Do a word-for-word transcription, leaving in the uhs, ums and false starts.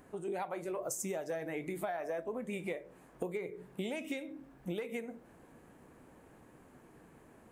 तो जो यहाँ भाई चलो अस्सी आ जाए ना पचासी आ जाए तो भी ठीक है, ओके। लेकिन लेकिन